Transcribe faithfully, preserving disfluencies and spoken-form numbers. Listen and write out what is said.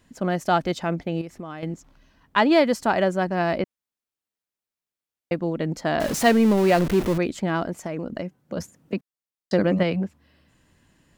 It's when I started championing Youth Minds. And yeah, it just started as like a into so many more young people reaching out and saying that they was big similar things.